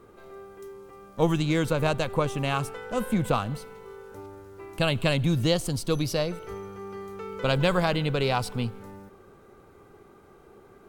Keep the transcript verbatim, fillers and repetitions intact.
Over the years, I've had that question asked a few times. Can I, can I do this and still be saved? But I've never had anybody ask me,